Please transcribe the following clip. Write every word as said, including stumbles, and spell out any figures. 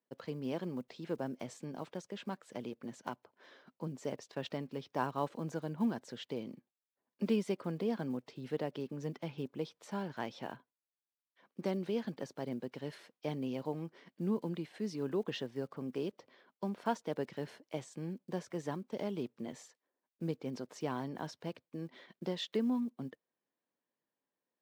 primären Motive beim Essen auf das Geschmackserlebnis ab und selbstverständlich darauf, unseren Hunger zu stillen. Die sekundären Motive dagegen sind erheblich zahlreicher. Denn während es bei dem Begriff Ernährung nur um die physiologische Wirkung geht, umfasst der Begriff Essen das gesamte Erlebnis mit den sozialen Aspekten der Stimmung und